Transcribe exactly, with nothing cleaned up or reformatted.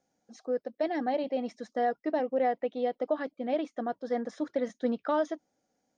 mis kujutab Venemaa eriteenistuste ja küberkurjategijate kohatine eristamatus endast suhteliselt unikaalset